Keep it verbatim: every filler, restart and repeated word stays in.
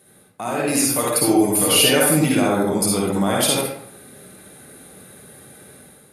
All diese Faktoren verschärfen die Lage unserer Gemeinschaft